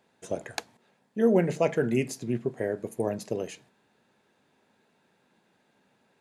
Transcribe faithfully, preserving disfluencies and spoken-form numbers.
deflector. Your wind deflector needs to be prepared before installation.